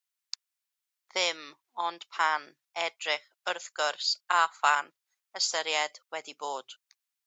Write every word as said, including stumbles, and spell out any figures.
Ddim, ond pan, edrych, wrth gwrs, a phan, ystyried wedi bod.